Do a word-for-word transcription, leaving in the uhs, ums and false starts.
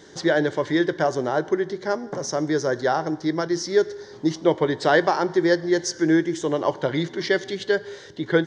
dass wir eine verfehlte Personalpolitik haben. Das haben wir seit Jahren thematisiert. Nicht nur Polizeibeamte werden jetzt benötigt, sondern auch Tarifbeschäftigte. Die